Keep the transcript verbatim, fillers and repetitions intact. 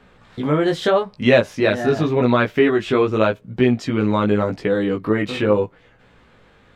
You remember this show? Yes, yes. Yeah. This was one of my favorite shows that I've been to in London, Ontario. Great show.